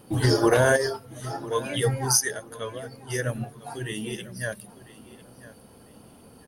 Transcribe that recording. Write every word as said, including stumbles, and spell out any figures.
umuheburayo yaguze akaba yaramukoreye imyaka